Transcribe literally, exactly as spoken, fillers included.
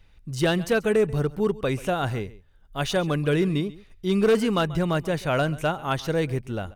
ज्यांच्याकडे भरपूर पैसा आहे, अशा मंडळींनी इंग्रजी माध्यमाच्या शाळांचा आश्रय घेतला.